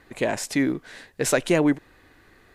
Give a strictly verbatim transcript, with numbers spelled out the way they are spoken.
cast too. It's like, yeah, we